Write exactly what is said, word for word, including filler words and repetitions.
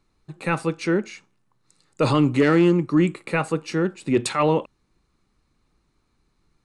Catholic Church, the Hungarian Greek Catholic Church, the Italo